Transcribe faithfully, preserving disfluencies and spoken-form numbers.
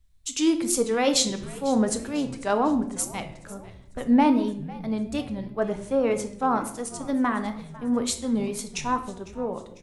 To due consideration, the performers agreed to go on with the spectacle, but many and indignant were the theories advanced as to the manner in which the news had travelled abroad.